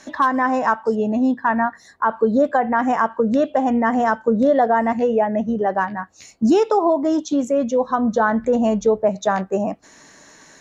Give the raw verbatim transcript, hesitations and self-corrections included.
खाना है, आपको ये नहीं खाना, आपको ये करना है, आपको ये पहनना है, आपको ये लगाना है या नहीं लगाना। ये तो हो गई चीज़ें जो हम जानते हैं, जो पहचानते हैं।